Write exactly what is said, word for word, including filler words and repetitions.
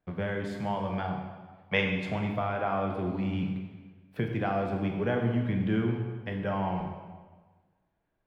a very small amount, maybe twenty-five dollars a week, fifty dollars a week, whatever you can do. And um,